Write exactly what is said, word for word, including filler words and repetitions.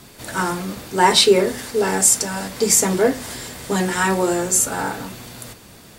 Um, last year, last uh, December, when I was uh,